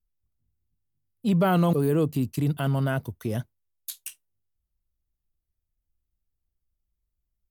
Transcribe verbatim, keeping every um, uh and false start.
Ibe anọ oghere okirikiri anọ n'akụkụ ya.